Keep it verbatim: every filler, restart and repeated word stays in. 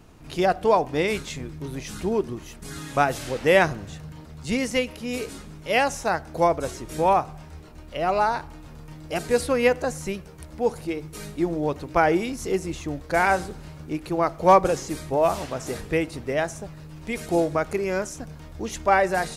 que atualmente os estudos mais modernos dizem que essa cobra-cipó, ela é peçonhenta sim, porque em um outro país existiu um caso em que uma cobra-cipó, uma serpente dessa, picou uma criança, os pais